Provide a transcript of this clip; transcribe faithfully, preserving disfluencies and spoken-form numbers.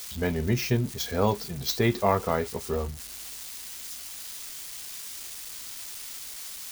Manumission is held in the State Archive of Rome.